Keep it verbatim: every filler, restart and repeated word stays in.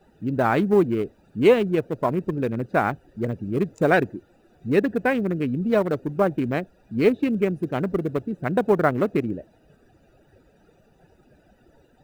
இந்த IOA AIFF அமைப்புகளை நினைச்சா எனக்கு எரிச்சலா இருக்கு. எதுக்கு தான் இவனுங்க இந்தியாவோட ஃபுட்பால் டீமை ஏசியன் கேம்ஸுக்கு அனுப்புறதை பத்தி சண்டை போடுறாங்களோ தெரியல.